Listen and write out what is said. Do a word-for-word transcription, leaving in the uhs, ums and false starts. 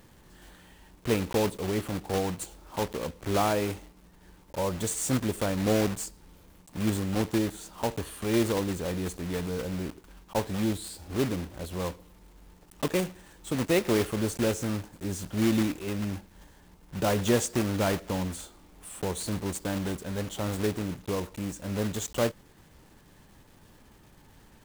playing chords, away from chords, how to apply or just simplify modes using motifs, how to phrase all these ideas together, and how to use rhythm as well. Okay, so the takeaway for this lesson is really in digesting guide tones for simple standards and then translating it to twelve keys, and then just try